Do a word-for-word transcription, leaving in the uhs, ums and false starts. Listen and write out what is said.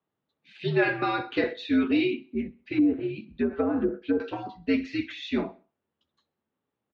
Finalement capturé, il périt devant le peloton d'exécution.